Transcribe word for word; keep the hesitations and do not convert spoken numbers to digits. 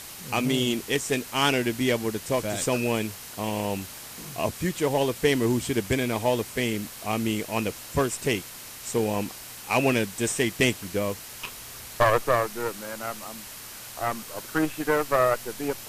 Mm-hmm. I mean, it's an honor to be able to talk Fact. to someone, um, a future Hall of Famer who should have been in the Hall of Fame, I mean, on the first take. So um, I want to just say thank you, dog. Oh, it's all good, man. I'm, I'm, I'm appreciative uh, to be a